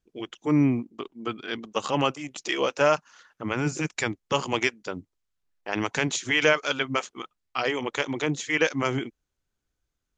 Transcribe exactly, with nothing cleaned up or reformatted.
وتكون ب- ب- بالضخامة دي. جي تي اي وقتها لما نزلت كانت ضخمة جدا، يعني ما كانش فيه لعب اللي ما في... ايوه، ما كان ما كانش فيه لعب ما...